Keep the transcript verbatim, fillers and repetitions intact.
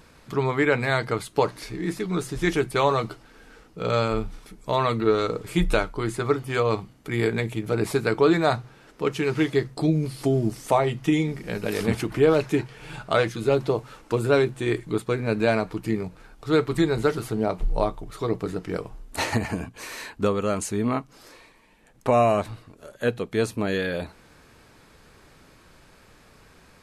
promovira nekakav sport. I vi sigurno se sjećate onog, uh, onog uh, hita koji se vrtio prije nekih dvadesetak godina, počinje otprilike Kung Fu Fighting, e, dalje neću pjevati, ali ću zato pozdraviti gospodina Dejana Putinu. Gospodine Putina, zašto sam ja ovako skoro pa zapjevao? Dobar dan svima. Pa, eto, pjesma je